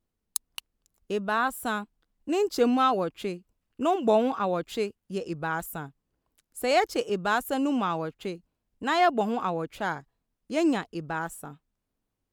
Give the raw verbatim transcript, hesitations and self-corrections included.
Ebaasa, ne nkyɛmu awɔtwe, no mbɔho awɔtwe yɛ ebaasa. Sɛ yɛkyɛ ebaasa no mu awɔtwe na yɛbɔ ho awɔtwe a, yɛnya ebaasa.